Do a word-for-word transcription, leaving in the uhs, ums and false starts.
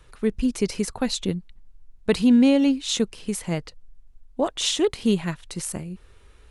repeated his question, but he merely shook his head. What should he have to say?